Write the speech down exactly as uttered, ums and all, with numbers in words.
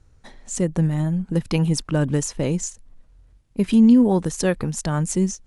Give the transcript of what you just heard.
said the man, lifting his bloodless face. "If you knew all the circumstances,